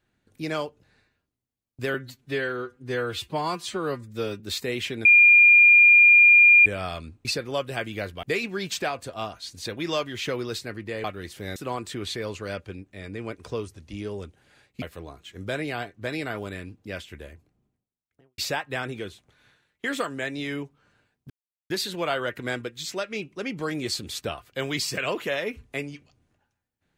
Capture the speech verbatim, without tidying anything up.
You know, they're they're they're a sponsor of the the station. Um, he said, I'd love to have you guys by. They reached out to us and said, we love your show. We listen every day. Padres fans. Sent on to a sales rep, and, and they went and closed the deal and he for lunch. And Benny, I, Benny and I went in yesterday. We sat down. He goes, here's our menu. This is what I recommend, but just let me let me bring you some stuff. And we said, okay. And you,